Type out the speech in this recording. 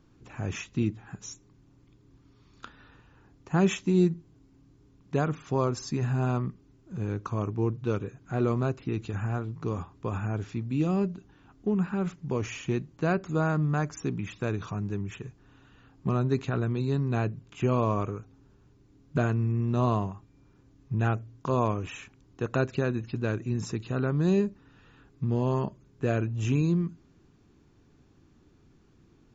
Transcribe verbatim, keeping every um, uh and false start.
تشدید هست. تشدید در فارسی هم کاربرد داره. علامتیه که هرگاه با حرفی بیاد اون حرف با شدت و مکث بیشتری خوانده میشه. مانند کلمه نجار، بنا، نقاش. دقت کردید که در این سه کلمه ما در جیم